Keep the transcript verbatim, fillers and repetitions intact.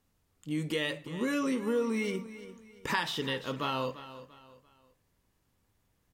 You get really, really passionate about